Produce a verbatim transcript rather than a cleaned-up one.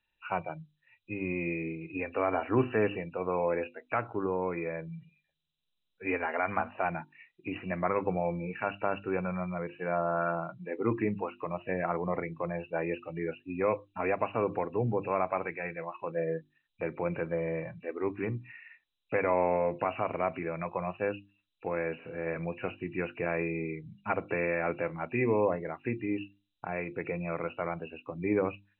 Manhattan. Y, y en todas las luces y en todo el espectáculo y en, y en la Gran Manzana. Y sin embargo, como mi hija está estudiando en una universidad de Brooklyn, pues conoce algunos rincones de ahí escondidos. Y yo había pasado por Dumbo, toda la parte que hay debajo de, del puente de, de Brooklyn, pero pasas rápido, no conoces pues eh, muchos sitios que hay arte alternativo, hay grafitis, hay pequeños restaurantes escondidos.